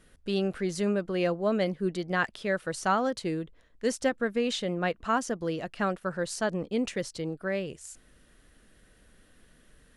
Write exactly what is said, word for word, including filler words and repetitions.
Being presumably a woman who did not care for solitude, this deprivation might possibly account for her sudden interest in Grace.